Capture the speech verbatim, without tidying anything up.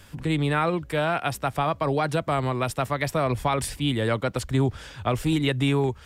criminal que estafava per WhatsApp amb l'estafa aquesta del fals fill, allò que t'escriu el fill i et diu